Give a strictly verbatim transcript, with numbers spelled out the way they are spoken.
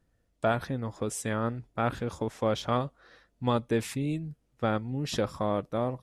برخی نخستیان، برخی خفاشها، ماده فیل و موش خاردار